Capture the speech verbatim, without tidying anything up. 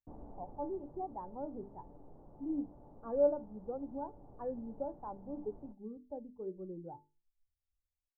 সকলো এতিয়া ডাঙৰ হৈছা, প্লিজ আৰু অলপ বুজন হোৱা আৰু নিজৰ কামবোৰ বেছি গুৰুত্ব দি কৰিবলৈ লোৱা।